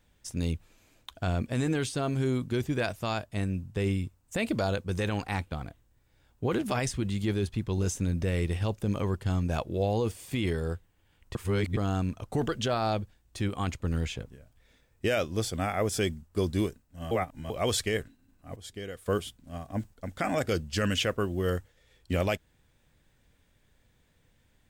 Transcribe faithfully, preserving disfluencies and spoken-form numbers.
It's neat. Um, and then there's some who go through that thought and they think about it, but they don't act on it. What advice would you give those people listening today to help them overcome that wall of fear to from a corporate job to entrepreneurship? Yeah, yeah. Listen, I, I would say go do it. Uh, I, I was scared. I was scared at first. Uh, I'm I'm kind of like a German Shepherd, where you know I like